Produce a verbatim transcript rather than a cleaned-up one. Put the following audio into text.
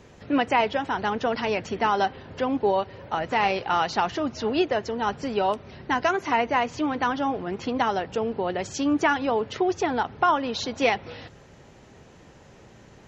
那么在专访当中，他也提到了中国呃在呃少数族裔的宗教自由。那刚才在新闻当中，我们听到了中国的新疆又出现了暴力事件。